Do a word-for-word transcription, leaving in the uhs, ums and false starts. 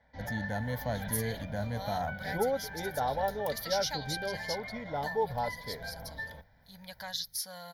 àti ìdá mẹ́fà jẹ́ ìdá mẹ́ta àbọ̀. Шут и давано અત્યાર સુધીનો સૌથી લાંબો ભાગ છે. И мне кажется